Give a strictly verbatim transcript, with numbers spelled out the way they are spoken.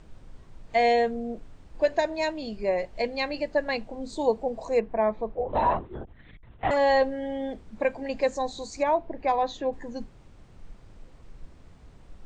Um, quanto à minha amiga, a minha amiga também começou a concorrer para a faculdade, um, para comunicação social, porque ela achou que de